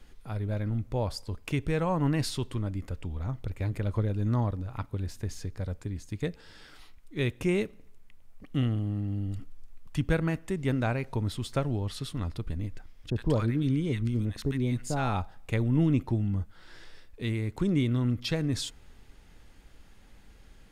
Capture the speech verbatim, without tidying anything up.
arrivare in un posto che però non è sotto una dittatura, perché anche la Corea del Nord ha quelle stesse caratteristiche, eh, che mm, ti permette di andare come su Star Wars su un altro pianeta. Cioè, cioè tu arrivi lì e vivi un'esperienza che è un unicum, e quindi non c'è nessuno